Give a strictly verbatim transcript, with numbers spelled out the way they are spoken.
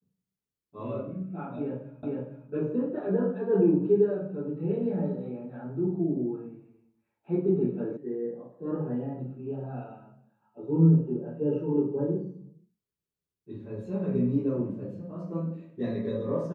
اه ينفع فيها فيها بس انت اداب ادبي وكده، فبتهيألي ه- يعني عندكوا حتة الفلسفة اكترها يعني فيها، اظن بتبقى فيها شغل كويس. الفلسفة جميلة، والفلسفة أصلا يعني كدراسة